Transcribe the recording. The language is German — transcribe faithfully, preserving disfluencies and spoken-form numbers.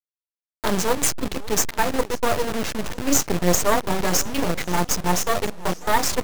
Ansonsten gibt es keine oberirdischen Fließgewässer, weil das Niederschlagswasser im verforstet